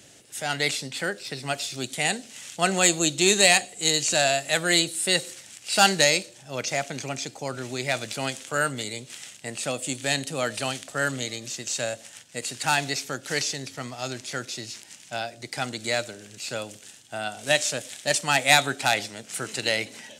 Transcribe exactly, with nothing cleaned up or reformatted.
Foundation Church as much as we can. One way we do that is uh, every fifth Sunday, which happens once a quarter, we have a joint prayer meeting. And so if you've been to our joint prayer meetings, it's a, it's a time just for Christians from other churches uh, to come together. And so uh, that's, a, that's my advertisement for today.